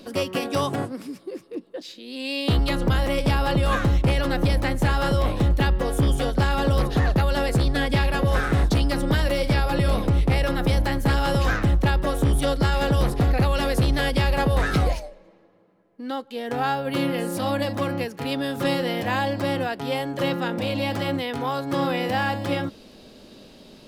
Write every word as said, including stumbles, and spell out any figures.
gay que yo. Chingue a su madre, ya valió. Era una fiesta en sábado. Trapos sucios, lávalos. Al cabo la vecina ya grabó. Chingue a su madre, ya valió. Era una fiesta en sábado. Trapos sucios, lávalos. Al cabo la vecina ya grabó. No quiero abrir el sobre porque es crimen federal, pero aquí entre familia tenemos novedad. ¿Quién